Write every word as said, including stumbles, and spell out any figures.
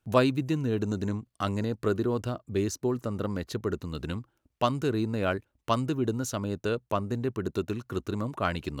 വൈവിധ്യം നേടുന്നതിനും അങ്ങനെ പ്രതിരോധ ബേസ്ബോൾ തന്ത്രം മെച്ചപ്പെടുത്തുന്നതിനും പന്തെറിയുന്നയാൾ പന്ത് വിടുന്ന സമയത്ത് പന്തിന്റെ പിടുത്തത്തിൽ കൃത്രിമം കാണിക്കുന്നു.